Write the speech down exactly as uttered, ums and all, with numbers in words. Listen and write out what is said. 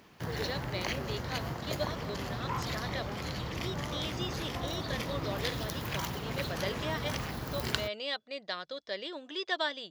जब मैंने देखा कि वह गुमनाम स्टार्टअप इतनी तेजी से एक अरबों डॉलर वाली कंपनी में बदल गया है, तो मैंने अपने दांतों तले उंगली दबा ली।